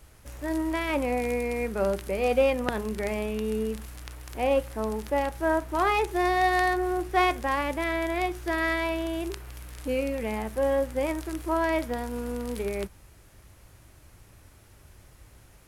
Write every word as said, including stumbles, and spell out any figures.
and diner, both buried in one grave. A cold cup of poison sat by Dinah's side. Two rappers in some poison, dear.